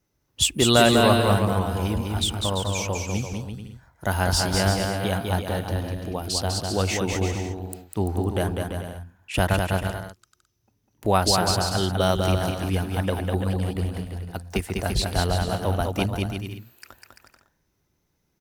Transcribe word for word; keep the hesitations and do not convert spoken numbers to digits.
Bismillahirrahmanirrahim. Asrarus shaumi, rahasia yang ada dari puasa, wa syurutuhu dan syarat-syarat puasa, al-batinatu yang ada hubungannya dengan aktivitas dalam atau batin.